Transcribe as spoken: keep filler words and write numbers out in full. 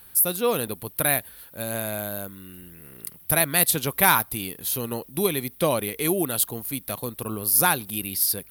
stagione, dopo tre, ehm, tre match giocati sono due le vittorie e una sconfitta contro lo Žalgiris,